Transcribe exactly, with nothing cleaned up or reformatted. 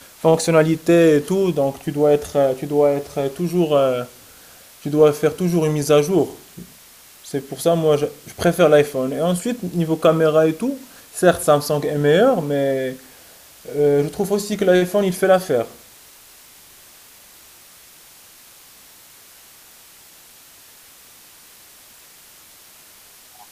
fonctionnalités et tout, donc tu dois être, tu dois être toujours, euh, tu dois faire toujours une mise à jour. C'est pour ça, moi, je, je préfère l'iPhone. Et ensuite, niveau caméra et tout, certes, Samsung est meilleur, mais euh, je trouve aussi que l'iPhone, il fait l'affaire.